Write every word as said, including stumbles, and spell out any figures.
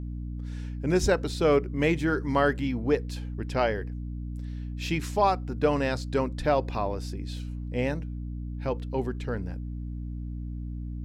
In this episode, Major Margie Witt retired. She fought the Don't Ask, Don't Tell policies and helped overturn that.